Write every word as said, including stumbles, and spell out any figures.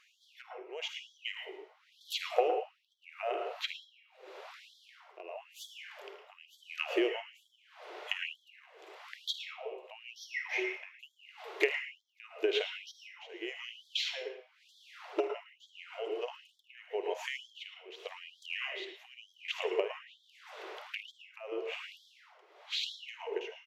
如喜有求有好了，求有给的是seguir un mundo conocido nuestro Dios y nuestro país. Estados, que es un